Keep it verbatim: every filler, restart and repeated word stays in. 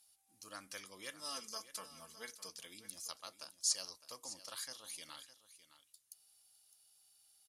Durante el gobierno del doctor Norberto Treviño Zapata se adoptó como traje regional.